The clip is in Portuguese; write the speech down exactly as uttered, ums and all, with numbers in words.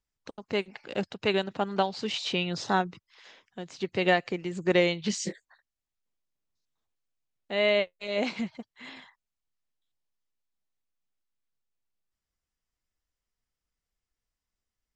Tô pe- Eu tô pegando pra não dar um sustinho, sabe? Antes de pegar aqueles grandes. É, é,